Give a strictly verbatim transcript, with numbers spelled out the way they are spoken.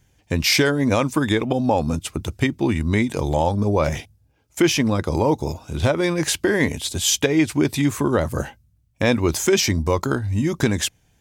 and sharing unforgettable moments with the people you meet along the way. Fishing like a local is having an experience that stays with you forever. And with Fishing Booker, you can experience